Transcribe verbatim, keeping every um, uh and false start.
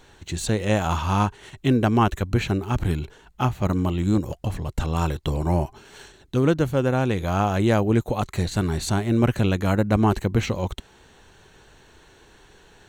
jisay ee ahaa in dhammaadka bishan April afar malyan oo qof la tallaali doono. Dowladda federaaliga ayaa weli ku adkaysanaysa in marka la gaadho dhammaadka bisha Oktoobar